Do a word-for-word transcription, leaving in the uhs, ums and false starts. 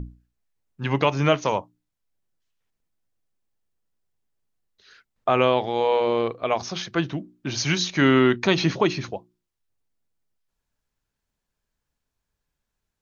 Niveau cardinal, ça va. Alors, euh, alors ça, je sais pas du tout. Je sais juste que quand il fait froid, il fait froid.